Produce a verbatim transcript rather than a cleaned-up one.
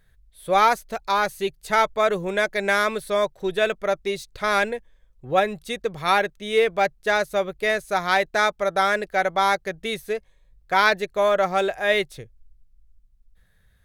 स्वास्थ्य आ शिक्षा पर हुनक नाम सँ खुजल प्रतिष्ठान वञ्चित भारतीय बच्चासभकेँ सहायता प्रदान करबाक दिस काज कऽ रहल अछि।